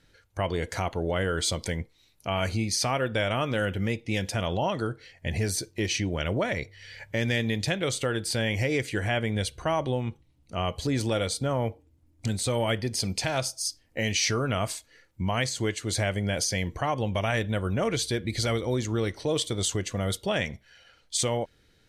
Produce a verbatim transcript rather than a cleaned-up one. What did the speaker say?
probably a copper wire or something. Uh, he soldered that on there to make the antenna longer, and his issue went away. And then Nintendo started saying, hey, if you're having this problem, uh, please let us know. And so I did some tests, and sure enough, my Switch was having that same problem, but I had never noticed it because I was always really close to the Switch when I was playing. So